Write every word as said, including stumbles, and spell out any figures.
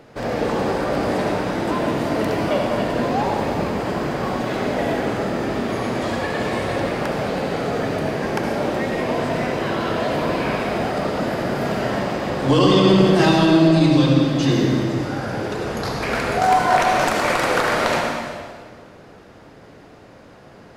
William Allen Elam, Junior